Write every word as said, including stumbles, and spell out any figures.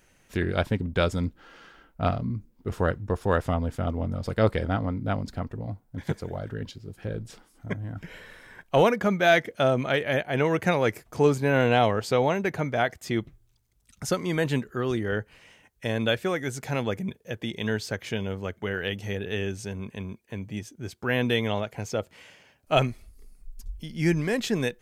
through, I think, a dozen um, before I, before I finally found one that was like, okay, that one, that one's comfortable and fits a wide ranges of heads. Uh, yeah. I want to come back. Um, I, I, I know we're kind of like closing in on an hour, so I wanted to come back to something you mentioned earlier. And I feel like this is kind of like an, at the intersection of like where Egghead is and, and, and these, this branding and all that kind of stuff. Um, you had mentioned that